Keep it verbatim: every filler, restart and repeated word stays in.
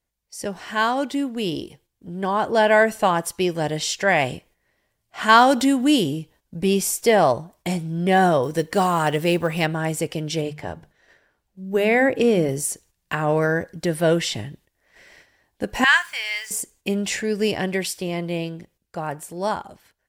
So how do we not let our thoughts be led astray? How do we be still and know the God of Abraham, Isaac, and Jacob? Where is our devotion? The path is in truly understanding God's love.